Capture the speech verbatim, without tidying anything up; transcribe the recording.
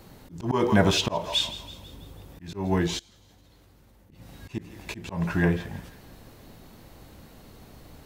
the work never stops. He's always keep, keeps on creating.